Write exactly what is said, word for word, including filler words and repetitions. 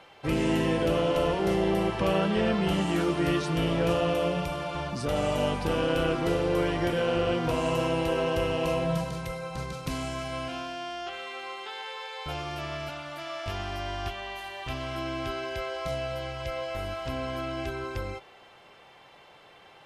Výrovu, Pane, mi ľubizný ja, za Teboj gremám.